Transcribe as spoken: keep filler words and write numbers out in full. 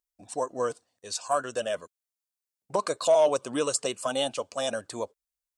in Fort Worth is harder than ever. Book a call with the Real Estate Financial Planner to